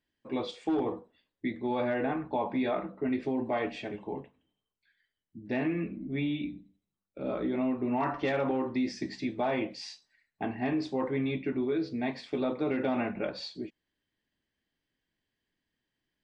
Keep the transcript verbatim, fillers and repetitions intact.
plus four, we go ahead and copy our twenty-four byte shellcode. Then we uh, you know do not care about these sixty bytes, and hence what we need to do is next fill up the return address, which